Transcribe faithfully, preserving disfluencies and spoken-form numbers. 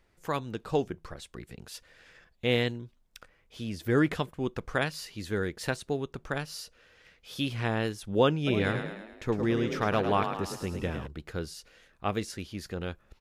from the COVID press briefings. And he's very comfortable with the press. He's very accessible with the press. He has one year to really try to lock this thing down because obviously he's going to